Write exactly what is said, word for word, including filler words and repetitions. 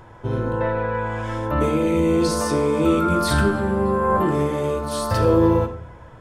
Missing its true, its toe.